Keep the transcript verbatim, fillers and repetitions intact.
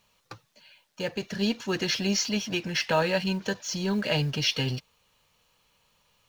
Der Betrieb wurde schließlich wegen Steuerhinterziehung eingestellt.